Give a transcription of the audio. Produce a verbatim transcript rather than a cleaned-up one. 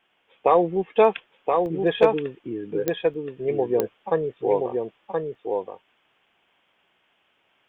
Wstał wówczas, wstał wówczas wyszedł z izby, wyszedł z nie mówiąc ani słowa, nie mówiąc ani słowa.